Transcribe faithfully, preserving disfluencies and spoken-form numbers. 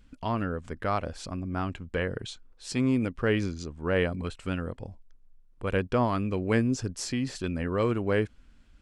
honor of the goddess on the Mount of Bears, singing the praises of Rhea most venerable. But at dawn the winds had ceased and they rowed away